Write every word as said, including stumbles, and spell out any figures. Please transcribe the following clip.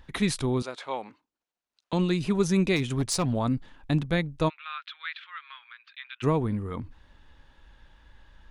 Christo was at home. Only he was engaged with someone and begged Dongla to wait for a moment in the drawing room.